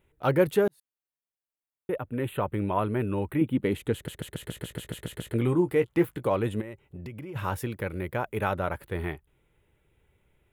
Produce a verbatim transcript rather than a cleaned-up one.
اگرچہ اپنے shopping mall میں نوکری کی پیشکش بنگلورو کے ٹفٹ کالج میں ڈگری حاصل کرنے کا ارادہ رکھتے ہیں۔